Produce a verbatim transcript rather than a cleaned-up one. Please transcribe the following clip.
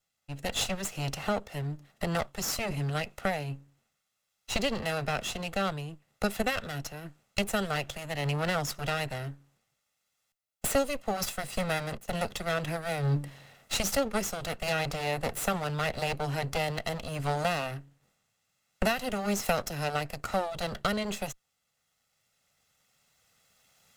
that she was here to help him and not pursue him like prey. She didn't know about Shinigami, but for that matter, it's unlikely that anyone else would either. Sylvie paused for a few moments and looked around her room. She still bristled at the idea that someone might label her den an evil lair. That had always felt to her like a cold and uninteresting